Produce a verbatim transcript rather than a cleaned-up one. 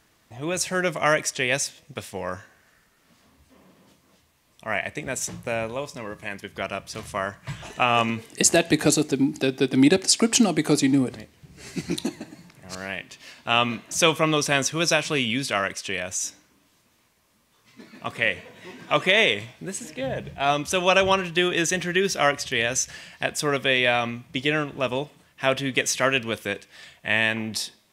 Who has heard of R X J S before? All right, I think that's the lowest number of hands we've got up so far. Um, Is that because of the, the, the, the meetup description or because you knew it? All right. Um, so from those hands, who has actually used R X J S? Okay. Okay, this is good. Um, so what I wanted to do is introduce R X J S at sort of a um, beginner level, how to get started with it. And